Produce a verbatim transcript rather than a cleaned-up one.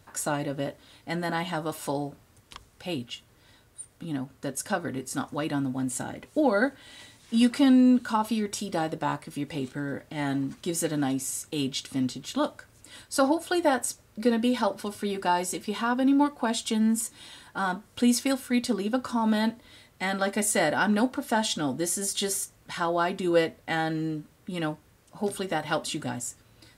side of it, and then I have a full page, you know, that's covered. It's not white on the one side. Or you can coffee or tea dye the back of your paper and gives it a nice aged vintage look. So hopefully that's going to be helpful for you guys. If you have any more questions, um, please feel free to leave a comment. And like I said, I'm no professional. This is just how I do it, and you know, hopefully that helps you guys.